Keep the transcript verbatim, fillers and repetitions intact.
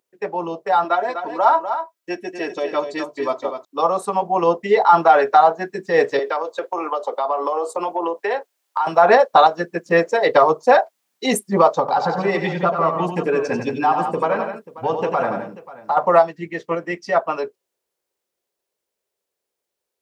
বলতে আন্দারে তোমরা যেতে চেয়েছো, এটা হচ্ছে স্ত্রীবাচক। লরসনো বলতে আন্দারে তারা যেতে চেয়েছে, এটা হচ্ছে পুরুষবাচক। আবার লরসনো বলতে আন্দারে তারা যেতে চেয়েছে, এটা হচ্ছে স্ত্রীবাচক। আশা করি এই বিষয়টা আপনারা বুঝতে পেরেছেন। যদি না বুঝতে পারেন বলতে পারেন, তারপরে আমি জিজ্ঞেস করে দেখছি আপনাদের